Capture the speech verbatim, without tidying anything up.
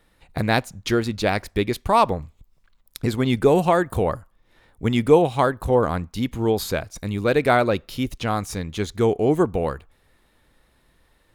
And that's Jersey Jack's biggest problem, is when you go hardcore, when you go hardcore on deep rule sets and you let a guy like Keith Johnson just go overboard,